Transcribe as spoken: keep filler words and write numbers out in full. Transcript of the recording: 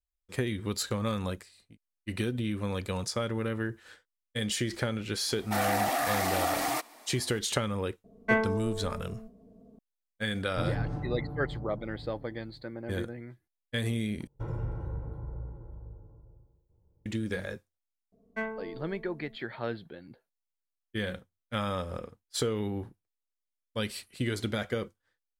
hey, what's going on? Like, you good? Do you want to like go inside or whatever? And she's kind of just sitting there, and uh, she starts trying to like put the moves on him. And uh, yeah, she like starts rubbing herself against him and everything. Yeah. And he do that. Like, let me go get your husband. Yeah. Uh, so like he goes to back up,